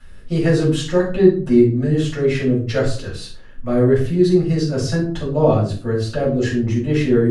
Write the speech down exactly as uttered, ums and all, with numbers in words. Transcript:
He has obstructed the administration of justice by refusing his assent to laws for establishing judiciary